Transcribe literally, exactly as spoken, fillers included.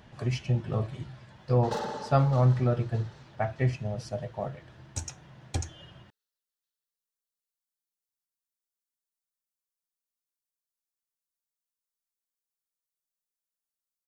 Christian clergy, though some non-clerical practitioners are recorded.